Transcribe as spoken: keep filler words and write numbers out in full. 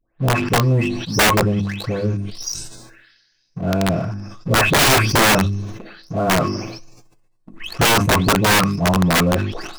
Not only bothering because uh, what is uh, uh, from the bottom on my left.